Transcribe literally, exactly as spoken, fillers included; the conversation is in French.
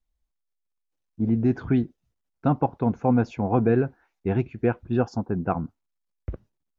Il y détruit d'importantes formations rebelles et récupère plusieurs centaines d'armes.